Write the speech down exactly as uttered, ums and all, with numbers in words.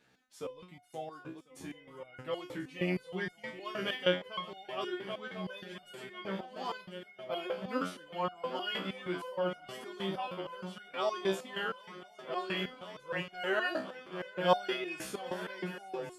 So looking forward to uh, going through James with you. Want to make a couple other quick mentions here. Number one, uh, nursery. Want to remind you, as far as we still need help with nursery, Ellie is here. Ellie, right there. Ellie is so thankful and